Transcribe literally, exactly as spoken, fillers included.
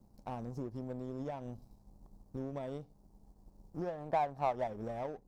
อ่านหนังสือพิมพ์วันนี้หรือยังรู้ไหมเรื่องการข่าวใหญ่ไปแล้ว